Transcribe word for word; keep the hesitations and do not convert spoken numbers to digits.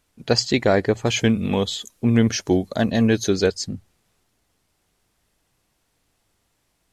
dass die Geige verschwinden muss, um dem Spuk ein Ende zu setzen.